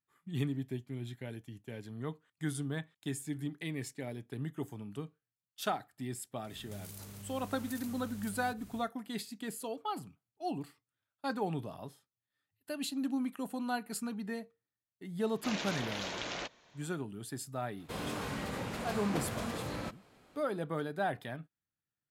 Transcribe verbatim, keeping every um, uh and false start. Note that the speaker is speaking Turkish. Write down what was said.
Yeni bir teknolojik alete ihtiyacım yok. Gözüme kestirdiğim en eski alette mikrofonumdu. Çak diye siparişi verdim. Sonra tabii dedim buna bir güzel bir kulaklık eşlik etse olmaz mı? Olur. Hadi onu da al. E tabii şimdi bu mikrofonun arkasına bir de yalıtım paneli alalım. Güzel oluyor, sesi daha iyi. Hadi onu da sipariş verdim. Böyle böyle derken